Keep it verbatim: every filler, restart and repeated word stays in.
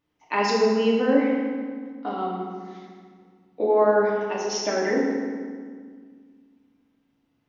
as a reliever um, or as a starter.